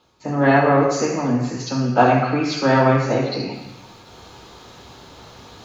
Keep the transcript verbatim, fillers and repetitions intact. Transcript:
in railroad signalling systems that increase railway safety.